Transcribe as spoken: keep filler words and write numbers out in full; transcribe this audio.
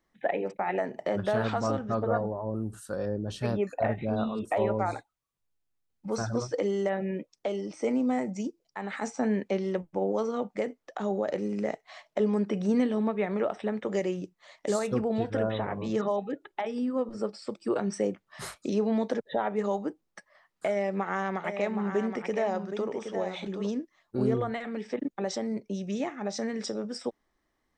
ايوه فعلا ده مشاهد حصل بلطجة بسبب. وعنف، آه، مشاهد بيبقى خارجة فيه، ايوه ألفاظ. فعلا. بص بص فاهمة. ال- السينما دي انا حاسه ان اللي بوظها بجد هو ال- المنتجين اللي هم بيعملوا افلام تجاريه، اللي هو يجيبوا السبكي بقى مطرب و- شعبي هابط. ايوه بالظبط، سوبكي وامثاله. يجيبوا مطرب شعبي هابط، آه، مع مع آه، كام مع بنت مع كده كام بنت بترقص كده بترقص. وحلوين، ويلا مم. نعمل فيلم علشان يبيع، علشان الشباب الصغير